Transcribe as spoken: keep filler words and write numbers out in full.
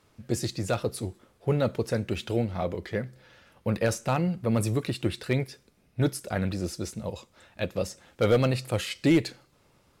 bis ich die Sache zu hundert Prozent durchdrungen habe, okay? Und erst dann, wenn man sie wirklich durchdringt, nützt einem dieses Wissen auch etwas. Weil wenn man nicht versteht,